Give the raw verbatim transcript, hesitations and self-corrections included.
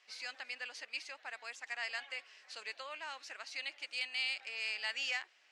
también de los servicios para poder sacar adelante sobre todo las observaciones que tiene eh, la D I A